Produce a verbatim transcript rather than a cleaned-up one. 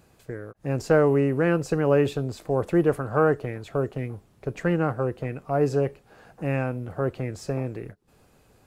sphere. And so we ran simulations for three different hurricanes: Hurricane Katrina, Hurricane Isaac, and Hurricane Sandy.